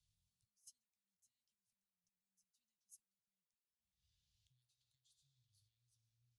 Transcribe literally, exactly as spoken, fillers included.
aussi la qualité, qui ont fait des, des bonnes études et qui savent de quoi ils parlent. L'étude coach, c'est un réalisé